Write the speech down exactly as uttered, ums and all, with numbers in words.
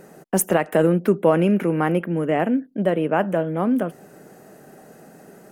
Es tracta d'un topònim romànic modern derivat del nom del